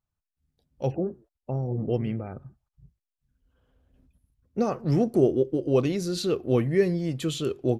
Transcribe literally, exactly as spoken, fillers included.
哦，公，哦，我明白了。那如果我我我的意思是我愿意，就是我